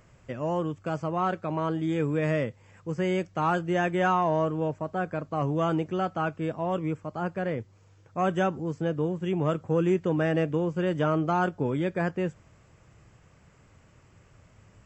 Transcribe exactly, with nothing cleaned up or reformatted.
और उसका सवार कमान लिए हुए है। उसे एक ताज दिया गया और वो फतह करता हुआ निकला ताकि और भी फतह करे। और जब उसने दूसरी मुहर खोली तो मैंने दूसरे जानदार को ये कहते